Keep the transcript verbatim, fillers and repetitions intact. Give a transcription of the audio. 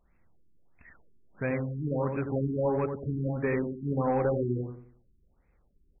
saying, you know, just one more with the team day, you know, whatever it is.